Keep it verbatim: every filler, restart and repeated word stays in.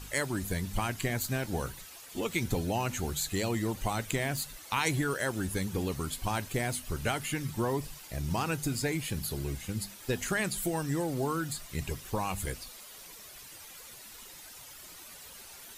Everything Podcast Network. Looking to launch or scale your podcast? I Hear Everything delivers podcast production, growth, and monetization solutions that transform your words into profit.